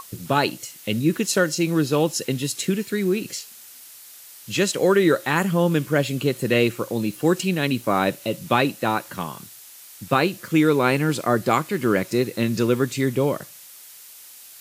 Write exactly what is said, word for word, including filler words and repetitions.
bite, and you could start seeing results in just two to three weeks. Just order your at-home impression kit today for only fourteen ninety-five at Byte dot com. Byte clear liners are doctor-directed and delivered to your door.